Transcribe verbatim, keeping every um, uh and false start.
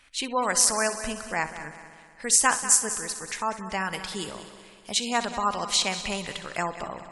She wore a soiled pink wrapper. Her satin slippers were trodden down at heel, and she had a bottle of champagne at her elbow.